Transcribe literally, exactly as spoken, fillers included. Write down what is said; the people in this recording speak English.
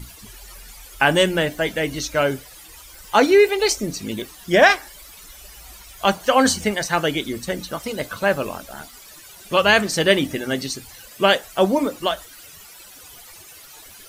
And then they, they, they just go, are you even listening to me? Go, yeah? I honestly think that's how they get your attention. I think they're clever like that. Like, they haven't said anything and they just... Like, a woman... Like,